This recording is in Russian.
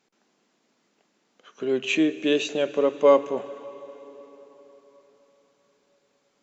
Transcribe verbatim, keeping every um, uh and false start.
включи песня про папу.